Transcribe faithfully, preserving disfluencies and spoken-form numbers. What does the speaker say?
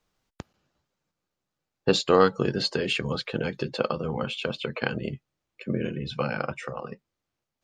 Historically, the station was connected to other Westchester County communities via a trolley.